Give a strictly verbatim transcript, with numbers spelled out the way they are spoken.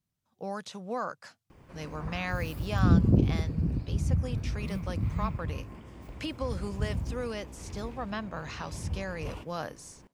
or to work. They were married young and basically treated like property. People who lived through it still remember how scary it was.